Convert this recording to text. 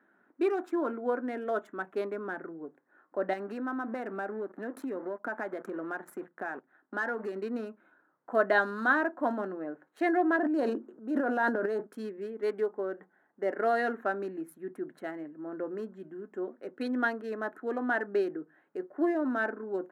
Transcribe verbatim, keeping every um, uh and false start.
biro chiwo luor ne loch makende mar ruoth koda ngima maber ma ruoth notiyogo kaka jatelo mar sirkal mar ogendini koda mar Commonwealth. Chenro mar liel biro landore e T V, redio kod The Royal Family's YouTube channel mondo mi ji duto e piny mangima thuolo mar bedo e kuyo mar ruoth